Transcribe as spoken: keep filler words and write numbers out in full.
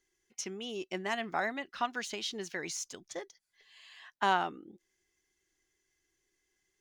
to me, in that environment, conversation is very stilted. Um,